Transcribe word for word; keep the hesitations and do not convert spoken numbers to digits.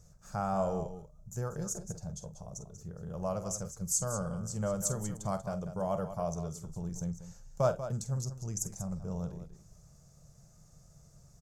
how there is a potential positive here. A lot of us have concerns, you know, and certainly we've talked about the broader positives for policing, but in terms of police accountability,